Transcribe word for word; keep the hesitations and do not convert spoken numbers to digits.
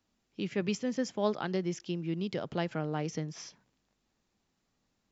if your businesses falls under this scheme you need to apply for a license